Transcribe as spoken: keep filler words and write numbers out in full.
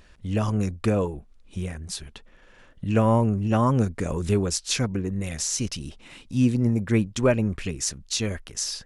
"Long ago," he answered. "Long, long ago there was trouble in their city, even in the great dwelling place of Cherkis.